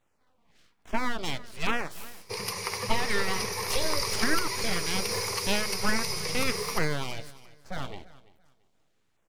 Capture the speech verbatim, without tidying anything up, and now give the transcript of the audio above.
Pyramids, yes. There are two true pyramids and one half-realized. Sorry.